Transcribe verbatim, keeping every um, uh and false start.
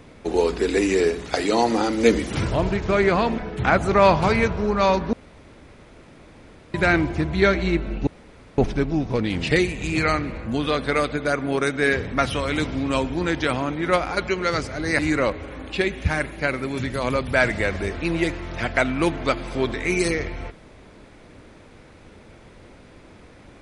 مبادله پیام هم نمیدونن. آمریکایی ها از راه‌های گوناگون دیدن که بیایید گفتگو کنیم. کی ایران مذاکرات در مورد مسائل گوناگون جهانی را از جمله مسئله ایران کی ترک کرده بودی که حالا برگرده؟ این یک تقلب و خدعه